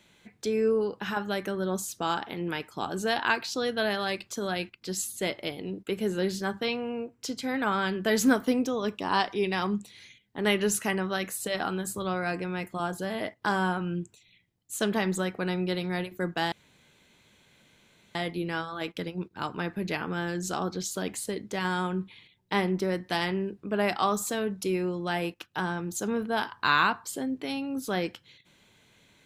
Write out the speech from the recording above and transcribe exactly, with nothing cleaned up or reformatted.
do have like a little spot in my closet actually that I like to like just sit in because there's nothing to turn on, there's nothing to look at, you know, and I just kind of like sit on this little rug in my closet. Um, sometimes like when I'm getting ready for bed, you know, like getting out my pajamas, I'll just like sit down and do it then. But I also do like um, some of the apps and things like